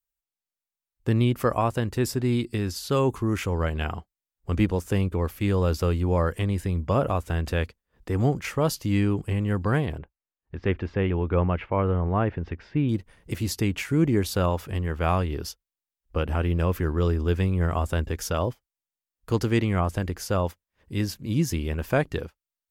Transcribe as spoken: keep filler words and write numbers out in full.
The need for authenticity is so crucial right now. When people think or feel as though you are anything but authentic, they won't trust you and your brand. It's safe to say you will go much farther in life and succeed if you stay true to yourself and your values. But how do you know if you're really living your authentic self? Cultivating your authentic self is easy and effective.